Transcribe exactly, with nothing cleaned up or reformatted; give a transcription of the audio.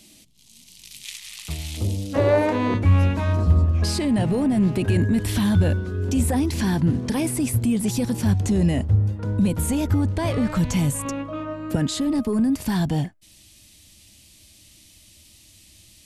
Schöner Wohnen beginnt mit Farbe. Designfarben, dreißig stilsichere Farbtöne. Mit sehr gut bei Ökotest. Von Schöner Wohnen Farbe.